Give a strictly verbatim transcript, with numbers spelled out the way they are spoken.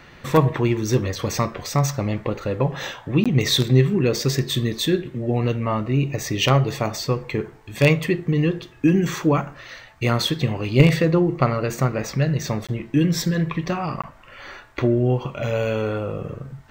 Parfois, vous pourriez vous dire, ben, soixante pour cent, c'est quand même pas très bon. Oui, mais souvenez-vous, là, ça, c'est une étude où on a demandé à ces gens de faire ça que vingt-huit minutes, une fois, et ensuite, ils n'ont rien fait d'autre pendant le restant de la semaine, et sont venus une semaine plus tard pour, euh,